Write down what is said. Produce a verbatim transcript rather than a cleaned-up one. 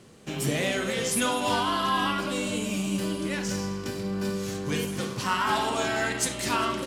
There is no army, yes, with the power to conquer.